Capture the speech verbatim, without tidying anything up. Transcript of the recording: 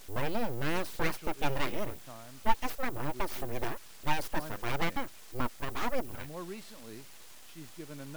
मैले नयाँ स्वास्थ्य केन्द्र हेरेँ र यसमा भएका सुविधा र यसका सफाइबाट म प्रभावित भएँ।